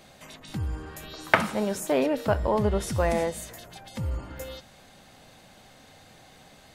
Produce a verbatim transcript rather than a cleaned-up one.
Then you'll see we've got all little squares